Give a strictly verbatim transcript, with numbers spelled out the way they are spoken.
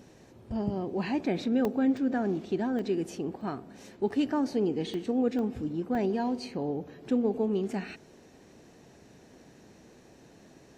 呃，我还暂时没有关注到你提到的这个情况。我可以告诉你的是，中国政府一贯要求中国公民在